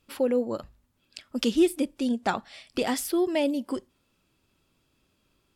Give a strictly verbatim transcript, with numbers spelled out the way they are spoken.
follower. Okay, here's the thing tau. There are so many good